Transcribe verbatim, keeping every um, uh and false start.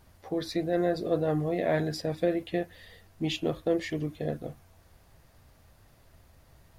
پرسیدن از آدمهای اهل سفری که میشناختم شروع کردم.